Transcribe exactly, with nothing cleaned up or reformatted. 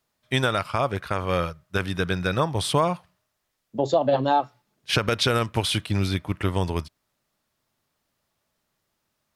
Une halakha avec Rav David Abendanan. Bonsoir. Bonsoir Bernard. Shabbat Shalom pour ceux qui nous écoutent le vendredi.